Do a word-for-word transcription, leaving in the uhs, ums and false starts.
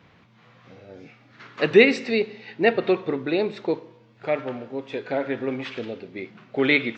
dejstvi, ne pa toliko problemsko, kar bo mogoče, kar je bilo mišljeno, da bi kolegica